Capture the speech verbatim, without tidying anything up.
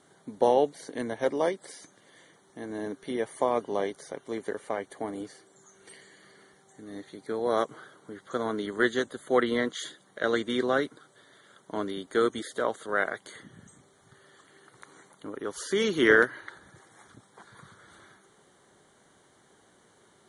bulbs in the headlights, and then P F fog lights. I believe they're five twenties. And then if you go up, we've put on the Ridgid forty inch L E D light on the Gobi Stealth rack. And what you'll see here